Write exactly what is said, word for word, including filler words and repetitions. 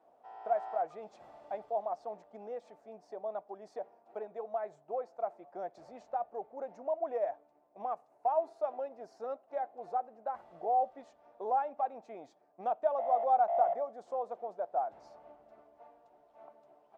traz pra gente a informação de que neste fim de semana a polícia prendeu mais dois traficantes e está à procura de uma mulher, uma falsa mãe de santo que é acusada de dar golpes lá em Parintins. Na tela do Agora, Tadeu de Souza com os detalhes.